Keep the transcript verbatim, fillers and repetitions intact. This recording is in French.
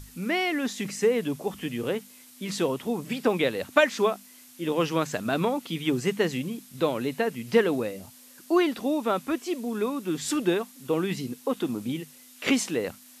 Mais le succès est de courte durée, il se retrouve vite en galère. Pas le choix, il rejoint sa maman qui vit aux États-Unis dans l'état du Delaware, où il trouve un petit boulot de soudeur dans l'usine automobile Chrysler.